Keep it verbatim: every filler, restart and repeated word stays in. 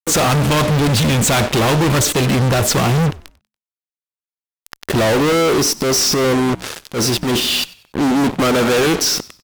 zu antworten, wenn ich Ihnen sage Glaube, was fällt Ihnen dazu ein? Glaube ist das, ähm, dass ich mich mit meiner Welt